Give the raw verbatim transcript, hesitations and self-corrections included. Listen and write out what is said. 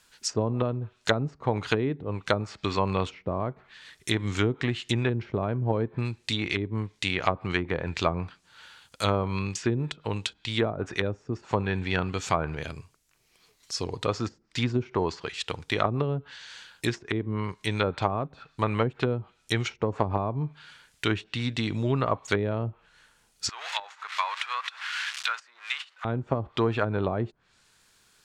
sondern ganz konkret und ganz besonders stark eben wirklich in den Schleimhäuten, die eben die Atemwege entlang ähm, sind und die ja als erstes von den Viren befallen werden. So, das ist diese Stoßrichtung. Die andere ist eben in der Tat, man möchte Impfstoffe haben, durch die die Immunabwehr so aufgebaut wird, dass sie nicht einfach durch eine leichte